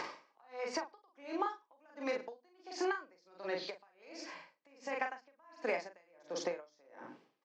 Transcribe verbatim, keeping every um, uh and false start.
Ε, σε αυτό το κλίμα, ο Βλαντιμίρ Πούτιν είχε συνάντηση με τον επικεφαλής της ε, κατασκευάστριας εταιρείας του στη Ρωσία.